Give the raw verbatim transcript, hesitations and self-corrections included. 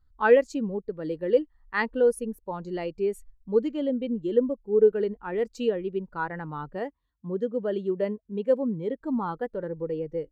அழற்சி மூட்டு வலிகளில் ankylosing spondylitis, முதுகெலும்பின் எலும்புக்கூறுகளின் அழற்சி அழிவின் காரணமாக முதுகுவலியுடன் மிகவும் நெருக்கமாக தொடர்புடையது.